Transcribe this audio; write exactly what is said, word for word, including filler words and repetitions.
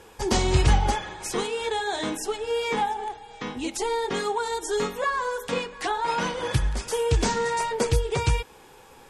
Baby, sweeter and sweeter, you turn the words of love.